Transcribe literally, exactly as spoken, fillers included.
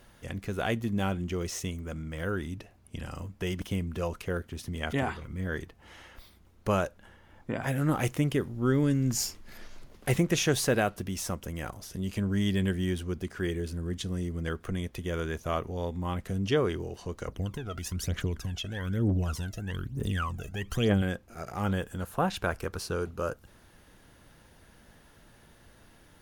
And because I did not enjoy seeing them married, you know, they became dull characters to me after yeah. they got married. But yeah. I don't know. I think it ruins. I think the show set out to be something else. And you can read interviews with the creators. And originally, when they were putting it together, they thought, well, Monica and Joey will hook up, won't there? There'll be some sexual tension there, and there wasn't. And they, you know, they, they play on it on it in a flashback episode, but